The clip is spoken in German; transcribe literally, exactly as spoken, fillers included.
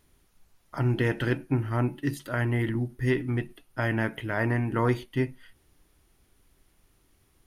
An der dritten Hand ist eine Lupe mit einer kleinen Leuchte.